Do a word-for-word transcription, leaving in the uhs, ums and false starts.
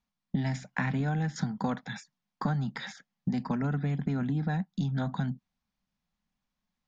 Las areolas son cortas, cónicas, de color verde oliva y no con